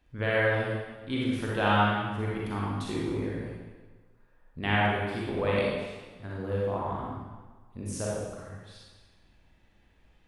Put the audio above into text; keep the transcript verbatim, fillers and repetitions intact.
Verily, even for dying we become too weary. Now do we keep awake and live on in sepulchres.